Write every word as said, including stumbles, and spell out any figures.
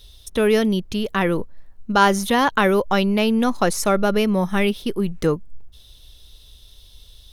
স্তৰীয় নীতি আৰু বাজ্ৰা আৰু অন্যান্য শস্যৰ বাবে মহাঋষি উদ্যোগ